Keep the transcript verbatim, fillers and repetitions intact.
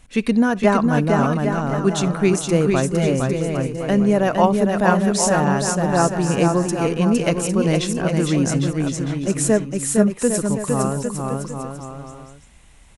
She could not doubt my love, which increased day by day, and yet I often found her sad without being able to get any explanation of the reason, except some physical cause.